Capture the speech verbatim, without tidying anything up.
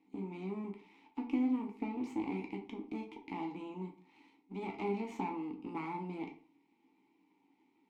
i maven og givet dig en følelse af, at du ikke er alene. Vi er alle sammen meget mere